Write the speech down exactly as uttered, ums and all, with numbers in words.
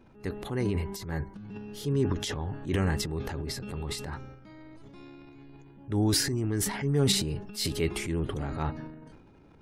뜩 퍼내긴 했지만 힘이 붙여 일어나지 못하고 있었던 것이다. 노 스님은 살며시 지게 뒤로 돌아가